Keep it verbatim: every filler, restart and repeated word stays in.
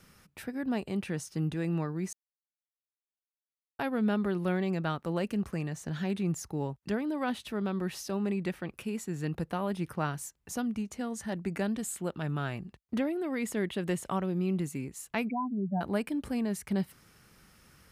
triggered my interest in doing more research. I remember learning about the lichen planus in hygiene school. During the rush to remember so many different cases in pathology class, some details had begun to slip my mind. During the research of this autoimmune disease, I gathered that lichen planus can affect